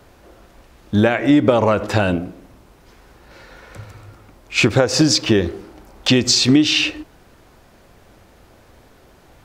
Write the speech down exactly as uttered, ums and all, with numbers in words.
La'ibreten. Şüphesiz ki geçmiş